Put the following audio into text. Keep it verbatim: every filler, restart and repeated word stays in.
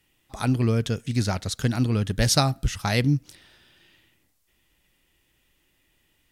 Andere Leute, wie gesagt, das können andere Leute besser beschreiben.